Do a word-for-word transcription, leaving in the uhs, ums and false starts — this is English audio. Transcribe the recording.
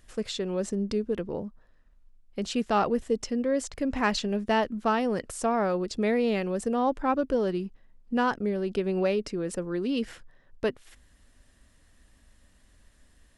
affliction was indubitable, and she thought with the tenderest compassion of that violent sorrow which Marianne was in all probability not merely giving way to as a relief, but